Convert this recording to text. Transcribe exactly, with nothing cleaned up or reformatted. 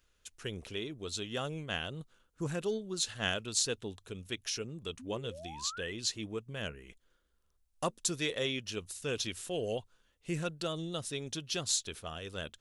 Prinkley was a young man who had always had a settled conviction that one of these days he would marry. Up to the age of thirty-four, he had done nothing to justify that